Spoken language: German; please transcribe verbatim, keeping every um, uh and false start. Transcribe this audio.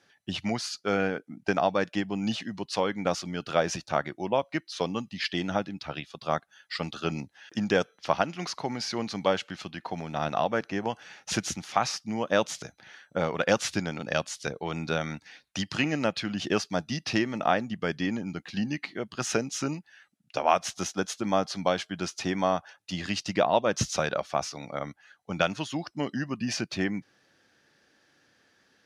Ich muss äh, den Arbeitgeber nicht überzeugen, dass er mir dreißig Tage Urlaub gibt, sondern die stehen halt im Tarifvertrag schon drin. In der Verhandlungskommission zum Beispiel für die kommunalen Arbeitgeber sitzen fast nur Ärzte äh, oder Ärztinnen und Ärzte. Und ähm, die bringen natürlich erstmal die Themen ein, die bei denen in der Klinik äh, präsent sind. Da war es das letzte Mal zum Beispiel das Thema die richtige Arbeitszeiterfassung. Ähm, und dann versucht man über diese Themen